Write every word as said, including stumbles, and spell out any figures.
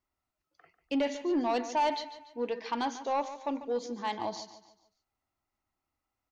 In der frühen Neuzeit wurde Cunnersdorf von Großenhain aus